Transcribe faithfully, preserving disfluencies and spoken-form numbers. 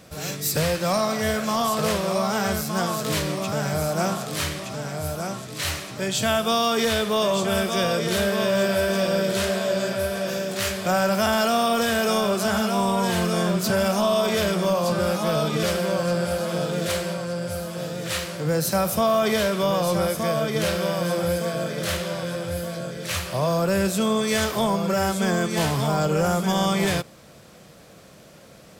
صدای ما رو از نزدیک کردم به شبای باب قبله برقرار روزنون انتهای باب قبله به صفای باب قبله آرزوی عمرم محرمای